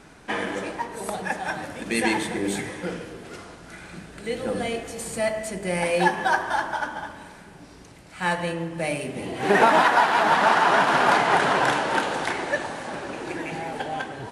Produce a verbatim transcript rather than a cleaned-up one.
At the one time. The baby excuse. Little late to set today. Having baby.